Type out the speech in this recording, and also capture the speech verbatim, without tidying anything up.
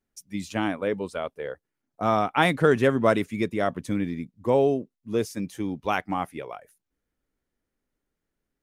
these giant labels out there. Uh, I encourage everybody, if you get the opportunity, to go listen to Black Mafia Life.